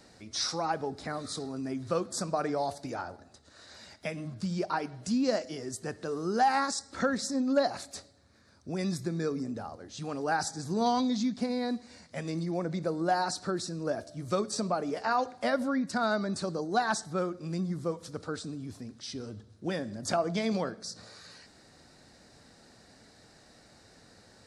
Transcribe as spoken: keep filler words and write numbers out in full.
a tribal council and they vote somebody off the island. And the idea is that the last person left wins the million dollars. You want to last as long as you can, and then you want to be the last person left. You vote somebody out every time until the last vote, and then you vote for the person that you think should win. That's how the game works.